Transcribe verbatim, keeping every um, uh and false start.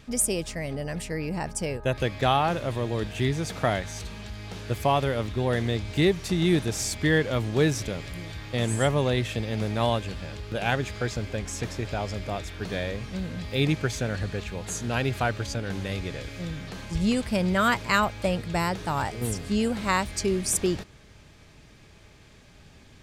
to see a trend, and I'm sure you have too. That the God of our Lord Jesus Christ, the Father of glory, may give to you the spirit of wisdom and revelation in the knowledge of him. The average person thinks sixty thousand thoughts per day. Mm. eighty percent are habitual. ninety-five percent are negative. Mm. You cannot outthink bad thoughts. Mm. You have to speak